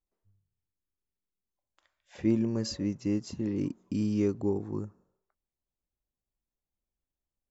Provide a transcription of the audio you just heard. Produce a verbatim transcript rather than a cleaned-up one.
фильмы свидетелей иеговы